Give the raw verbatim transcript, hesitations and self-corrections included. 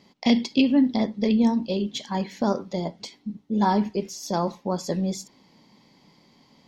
And even at the young age I felt that life itself was a mystery.